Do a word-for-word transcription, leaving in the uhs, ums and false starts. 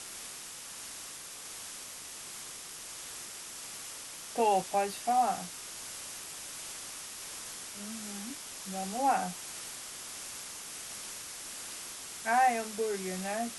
Tô, pode falar. Uhum. Vamos lá. Ah, é hambúrguer, né?